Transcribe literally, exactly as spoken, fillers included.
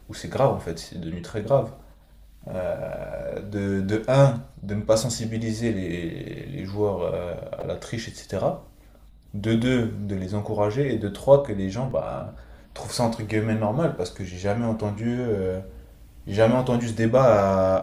où c'est grave en fait, c'est devenu très grave. Euh, de, de un, de ne pas sensibiliser les, les joueurs euh, à la triche, et cetera. De deux, de les encourager. Et de trois, que les gens bah, trouvent ça entre guillemets normal, parce que j'ai jamais entendu, euh, j'ai jamais entendu ce débat à,